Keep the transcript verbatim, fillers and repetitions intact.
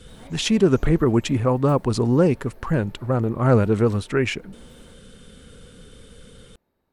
The sheet of the paper which he held up was a lake of print around an islet of illustration.